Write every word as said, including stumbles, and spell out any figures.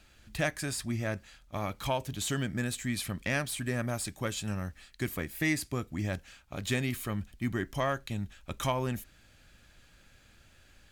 Texas. We had uh, Call to Discernment Ministries from Amsterdam ask a question on our Good Fight Facebook. We had uh, Jenny from Newbury Park and a call-in